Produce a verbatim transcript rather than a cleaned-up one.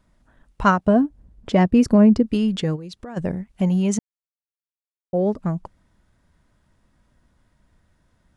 Papa, Jappy's going to be Joey's brother, and he is an old uncle.